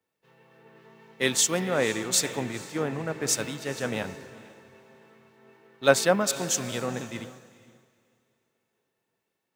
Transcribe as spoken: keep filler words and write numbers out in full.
El sueño aéreo se convirtió en una pesadilla llameante. Las llamas consumieron el dirín.